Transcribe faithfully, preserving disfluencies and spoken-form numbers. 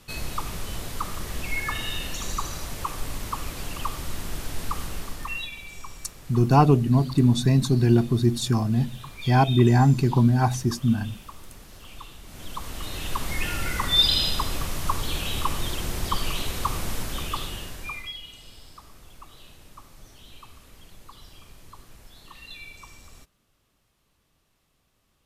Dotato di un ottimo senso della posizione, è abile anche come assist man.